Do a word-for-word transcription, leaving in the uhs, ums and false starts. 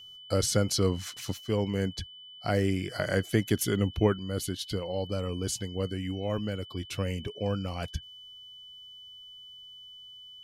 a sense of fulfillment. I I think it's an important message to all that are listening, whether you are medically trained or not.